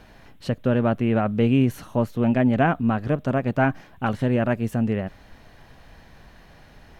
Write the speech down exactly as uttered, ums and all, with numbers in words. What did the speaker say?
Sektore bati ba, begiz jo zuen gainera, magrebtarrak eta algeriarrak izan diren.